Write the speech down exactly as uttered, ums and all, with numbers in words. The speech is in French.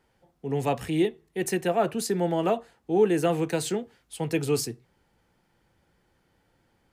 où l'on va prier, et cetera. À tous ces moments-là où les invocations sont exaucées.